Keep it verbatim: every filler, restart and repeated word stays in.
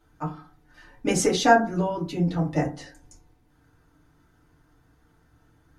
Ah. Mais s'échappe lors d'une tempête.